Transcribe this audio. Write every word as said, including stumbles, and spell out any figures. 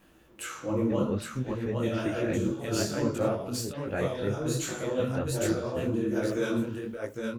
twenty-one, twenty-one, yeah, I do, and I, I dropped the start, I, I was trying, I was trying, I did back then, did back then.